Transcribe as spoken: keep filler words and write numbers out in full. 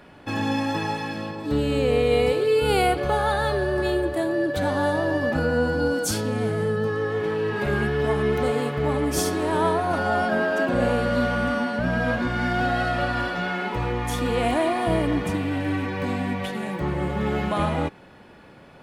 夜夜半明灯照路前，月光泪光相对应，天地一片雾茫。